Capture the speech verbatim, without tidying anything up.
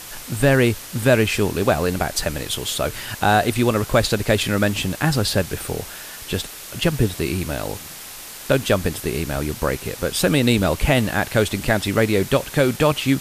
very, very shortly, well, in about ten minutes or so. Uh, if you want to request dedication or a mention, as I said before, just jump into the email. Don't jump into the email, you'll break it. But send me an email, ken at coasting county radio dot co dot uk.